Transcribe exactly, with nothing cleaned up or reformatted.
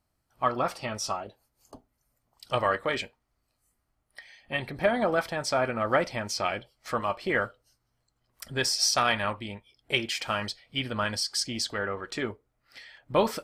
our left-hand side of our equation. And comparing our left-hand side and our right-hand side from up here, this psi now being h times e to the minus xi squared over two, both